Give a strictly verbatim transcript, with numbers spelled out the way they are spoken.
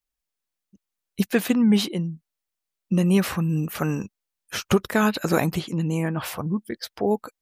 Ich befinde mich in in der Nähe von von Stuttgart, also eigentlich in der Nähe noch von Ludwigsburg.